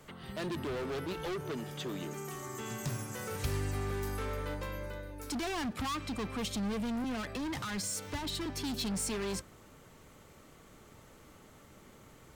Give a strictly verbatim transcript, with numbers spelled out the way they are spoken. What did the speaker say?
and the door will be opened to you. Today on Practical Christian Living, we are in our special teaching series